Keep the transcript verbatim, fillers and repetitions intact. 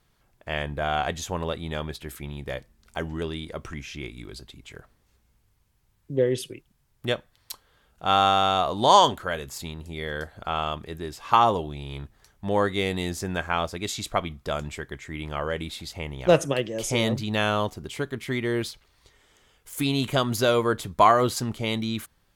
And uh, I just want to let you know, Mister Feeney, that I really appreciate you as a teacher. Very sweet. Yep. Uh, long credit scene here. Um, it is Halloween. Morgan is in the house. I guess she's probably done trick-or-treating already. She's handing out That's my guess, candy yeah. now to the trick-or-treaters. Feeney comes over to borrow some candy